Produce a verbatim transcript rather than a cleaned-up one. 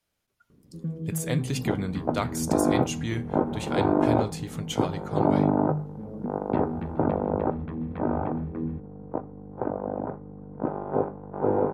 Letztendlich gewinnen die Ducks das Endspiel durch einen Penalty von Charlie Conway.